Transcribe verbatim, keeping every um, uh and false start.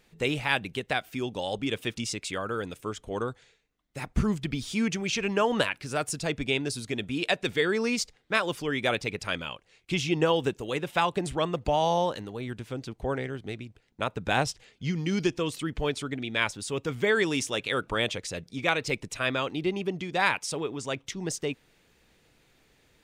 They had to get that field goal, albeit a fifty-six yarder in the first quarter. That proved to be huge, and we should have known that because that's the type of game this was going to be. At the very least, Matt LaFleur, you got to take a timeout because you know that the way the Falcons run the ball and the way your defensive coordinator is maybe not the best, you knew that those three points were going to be massive. So at the very least, like Eric Branchek said, you got to take the timeout, and he didn't even do that. So it was like two mistakes.